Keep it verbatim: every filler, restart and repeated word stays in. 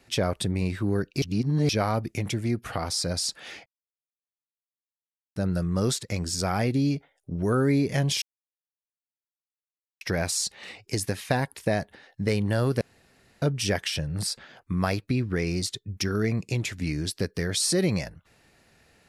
reach out to me who are in the job interview process, them the most anxiety, worry, and stress is the fact that they know that objections might be raised during interviews that they're sitting in.